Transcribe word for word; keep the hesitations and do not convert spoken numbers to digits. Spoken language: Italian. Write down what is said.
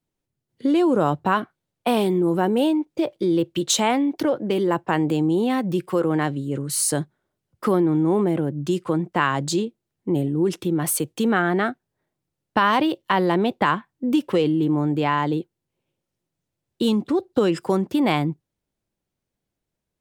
L'Europa è nuovamente l'epicentro della pandemia di coronavirus, con un numero di contagi, nell'ultima settimana, pari alla metà di quelli mondiali. In tutto il continente